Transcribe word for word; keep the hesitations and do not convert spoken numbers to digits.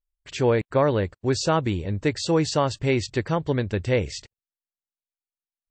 bok choy, garlic, wasabi and thick soy sauce paste to complement the taste.